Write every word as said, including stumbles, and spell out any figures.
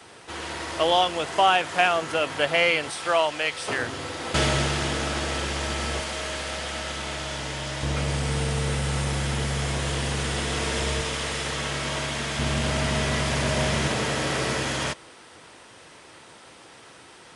along with five pounds of the hay and straw mixture.